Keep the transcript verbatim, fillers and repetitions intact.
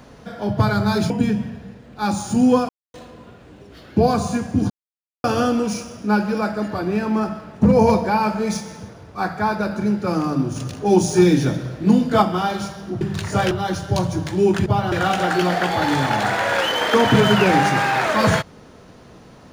ao Paraná sob a sua posse por trinta anos na Vila Campanema, prorrogáveis a cada trinta anos. Ou seja, nunca mais o Paraná Esporte Clube Paraná da Vila Campanema. Então, presidente, faço